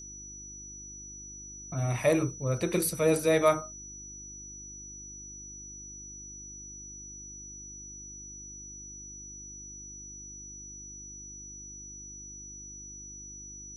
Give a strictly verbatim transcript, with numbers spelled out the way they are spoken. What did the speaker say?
آه حلو، ورتبت السفرية ازاي بقى؟